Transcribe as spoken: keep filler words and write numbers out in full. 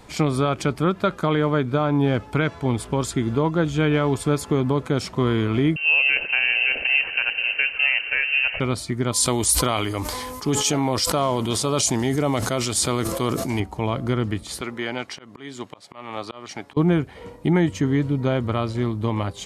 za četvrtak, ali ovaj dan je prepun sportskih događaja u Svetskoj odbojkaškoj ligi. Večeras igra sa Australijom. Čućemo šta o dosadašnjim igrama kaže selektor Nikola Grbić. Srbija je inače blizu plasmana na završni turnir, imajući u vidu da je Brazil domaćin.